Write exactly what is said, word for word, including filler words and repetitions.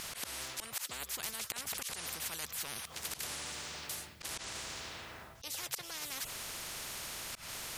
Und zwar zu einer ganz bestimmten Verletzung. Ich hatte mal